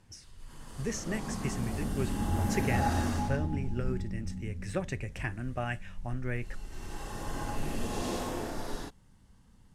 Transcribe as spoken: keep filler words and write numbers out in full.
This next piece of music was once again firmly loaded into the Exotica canon by Andrei